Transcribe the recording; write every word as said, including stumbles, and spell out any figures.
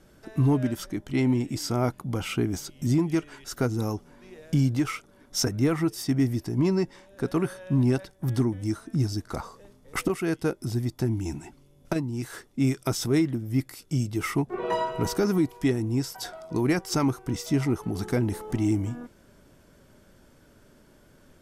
Нобелевской премии Исаак Башевец Зингер сказал: «Идиш содержит в себе витамины, которых нет в других языках». Что же это за витамины? О них и о своей любви к идишу рассказывает пианист, лауреат самых престижных музыкальных премий,